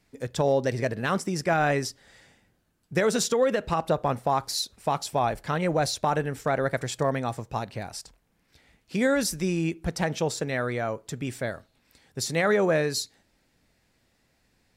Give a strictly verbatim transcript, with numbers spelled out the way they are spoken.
told that he's got to denounce these guys. There was a story that popped up on Fox Fox five. Kanye West spotted in Frederick after storming off of podcast. Here's the potential scenario, to be fair. The scenario is